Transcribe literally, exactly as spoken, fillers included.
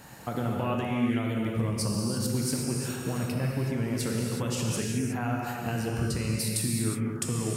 Not going to bother you, you're not going to be put on some list. We simply want to connect with you and answer any questions that you have as it pertains to your total